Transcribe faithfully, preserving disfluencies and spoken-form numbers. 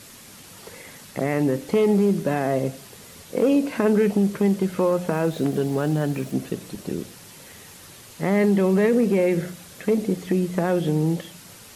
and attended by eight hundred twenty-four thousand one hundred fifty-two. And although we gave twenty-three thousand